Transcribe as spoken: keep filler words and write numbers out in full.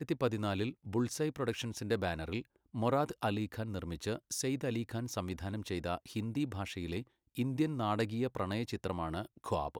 രണ്ടായിരത്തി പതിനാലിൽ ബുൾസ്ഐ പ്രൊഡക്ഷൻസിന്റെ ബാനറിൽ മൊറാദ് അലി ഖാൻ നിർമ്മിച്ച് സെയ്ദ് അലി ഖാൻ സംവിധാനം ചെയ്ത ഹിന്ദി ഭാഷയിലെ ഇന്ത്യൻ നാടകീയ പ്രണയചിത്രമാണ് ഖ്വാബ്.